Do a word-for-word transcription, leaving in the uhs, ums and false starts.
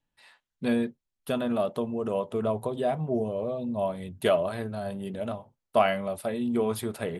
Nên, cho nên là tôi mua đồ tôi đâu có dám mua ở ngoài chợ hay là gì nữa đâu, toàn là phải vô siêu thị